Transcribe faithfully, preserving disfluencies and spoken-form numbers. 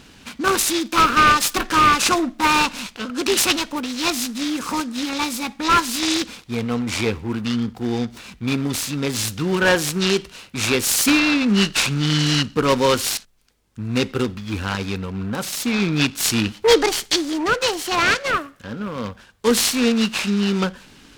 Nosí, tahá, strká, šoupe, když se někudy jezdí, chodí, leze, plazí. Jenomže, Hurvínku, my musíme zdůraznit, že silniční provoz neprobíhá jenom na silnici. Nýbrž i jinodež, ano. Ano, o silničním